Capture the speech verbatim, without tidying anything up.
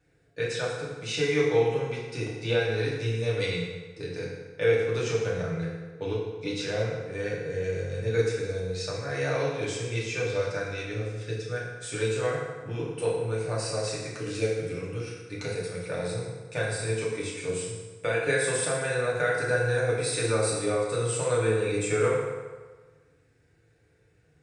Etrafta "Bir şey yok, oldum bitti." diyenleri dinlemeyin dedi. Evet, bu da çok önemli. Olup geçiren ve, eee, negatife dönen insanlar, "Ya, oluyorsun, geçiyor zaten." diye bir hafifletme süreci var. Bu toplumdaki hassasiyeti kıracak bir durumdur. Dikkat etmek lazım. Kendisine çok geçmiş olsun. Berkay'a sosyal medyadan hakaret edenlere hapis cezası diyor. Haftanın son haberine geçiyorum.